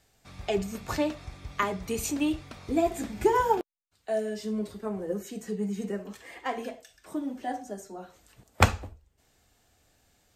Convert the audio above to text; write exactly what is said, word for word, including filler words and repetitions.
Êtes-vous prêts à dessiner? Let's go! euh, Je ne montre pas mon outfit, bien évidemment. Allez, prenons place, on s'assoit.